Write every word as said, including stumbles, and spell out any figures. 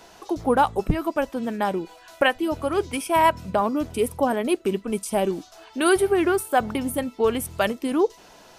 కూడా ఉపయోగపడుతుందన్నారు. ప్రతి ఒక్కరూ దిశ యాప్ డౌన్లోడ్ చేసుకోవాలని పిలుపునిచ్చారు. నూజివీడు సబ్ డివిజన్ పోలీస్ పనితీరు